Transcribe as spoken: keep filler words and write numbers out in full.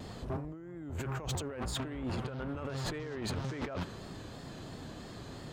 moved across the red screens. You've done another series of big up